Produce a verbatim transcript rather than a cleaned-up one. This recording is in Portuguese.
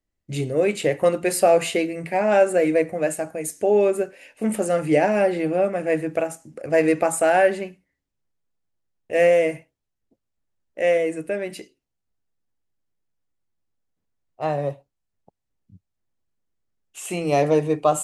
De noite é quando o pessoal chega em casa e vai conversar com a esposa. Vamos fazer uma viagem, vamos, aí vai ver, pra- vai ver passagem. É, é, exatamente. Ah, é. Sim, aí vai ver